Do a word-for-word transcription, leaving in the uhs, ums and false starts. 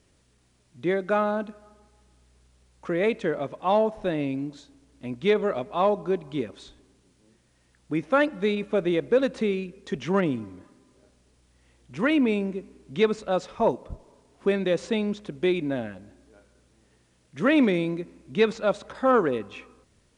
Dear God, creator of all things and giver of all good gifts, we thank thee for the ability to dream. Dreaming gives us hope when there seems to be none. Dreaming gives us courage